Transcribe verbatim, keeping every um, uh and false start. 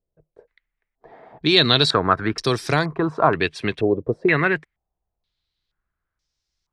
Vi enades om att Viktor Frankls arbetsmetod på senare tid